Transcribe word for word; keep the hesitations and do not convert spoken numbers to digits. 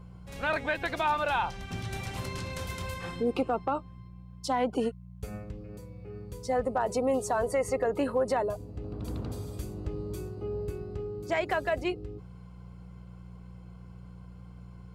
नरक भेज के बा हमरा। उनके पापा चाय दी, जल्दबाजी में इंसान से ऐसी गलती हो जाला। जय काका जी।